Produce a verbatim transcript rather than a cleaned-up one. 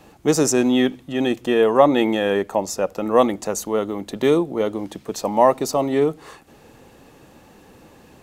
This is a new, unique uh, running uh, concept and running test we are going to do. We are going to put some markers on you.